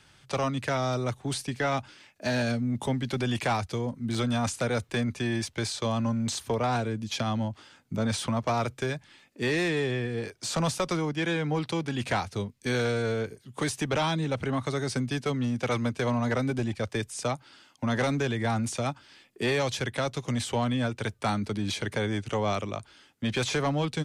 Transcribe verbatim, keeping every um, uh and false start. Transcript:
Elettronica all'acustica è un compito delicato, bisogna stare attenti spesso a non sforare, diciamo, da nessuna parte, e sono stato, devo dire, molto delicato. Eh, questi brani, la prima cosa che ho sentito, mi trasmettevano una grande delicatezza, una grande eleganza, e ho cercato con i suoni altrettanto di cercare di trovarla. Mi piaceva molto